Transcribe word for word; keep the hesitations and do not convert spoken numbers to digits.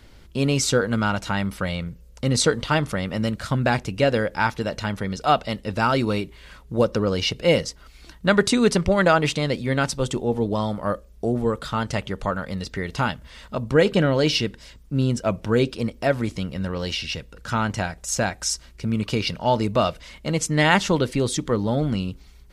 in a certain amount of time frame, in a certain time frame, and then come back together after that time frame is up and evaluate what the relationship is. Number two, it's important to understand that you're not supposed to overwhelm or over contact your partner in this period of time. A break in a relationship means a break in everything in the relationship: contact, sex, communication, all the above. And it's natural to feel super lonely